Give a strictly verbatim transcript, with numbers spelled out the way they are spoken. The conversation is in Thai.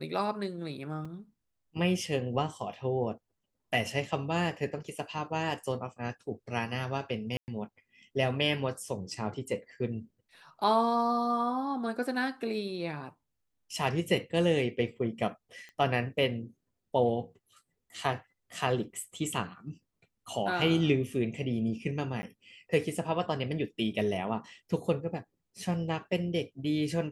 อีกรอบนึงอะไรอย่างเงี้ยมั้งไม่เชิงว่าขอโทษแต่ใช้คำว่าเธอต้องคิดสภาพว่าโจนออฟอาร์คถูกตราหน้าว่าเป็นแม่มดแล้วแม่มดส่งชาวที่เจ็ดขึ้นอ๋อมันก็จะน่าเกลียดชาวที่เจ็ดก็เลยไปคุยกับตอนนั้นเป็นโป๊ปคาคาลิกซ์ที่สามขออ่ให้รื้อาฟื้นคดีนี้ขึ้นมาใหม่เธอคิดสภาพว่าตอนนี้มันหยุดตีกันแล้วอะทุกคนก็แบบชนนะเป็นเด็กดีชน